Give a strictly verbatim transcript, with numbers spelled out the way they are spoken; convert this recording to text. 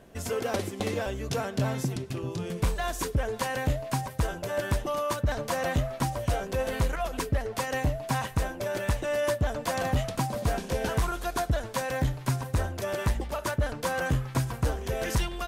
So that me and you can dance it away. Dance it, tangere, tangere, oh tangere, tangere, roll it, tangere, ah tangere, eh tangere, tangere, amurukata tangere, tangere, upaka tangere, tangere, ishima